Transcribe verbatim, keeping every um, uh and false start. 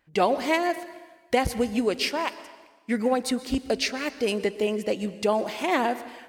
don't have, that's what you attract. You're going to keep attracting the things that you don't have